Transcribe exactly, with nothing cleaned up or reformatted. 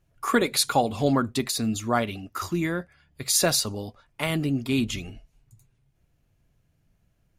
Critics called Homer-Dixon's writing clear, accessible, and engaging.